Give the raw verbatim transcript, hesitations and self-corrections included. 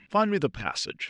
Find me the passage.